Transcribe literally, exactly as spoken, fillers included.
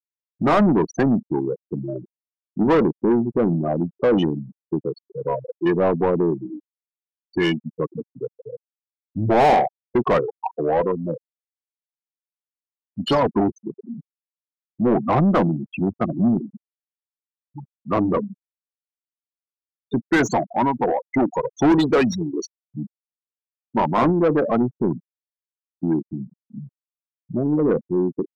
何度選挙をやっても、いわゆる政治家になりたいような人たちから選ばれる政治家たちだから、まあ、世界は変わらない。じゃあどうすればいい？もうランダムに決めたらいいの？ランダム。哲平さん、あなたは今日から総理大臣です。まあ漫画でありそうに。漫画ではそういうこ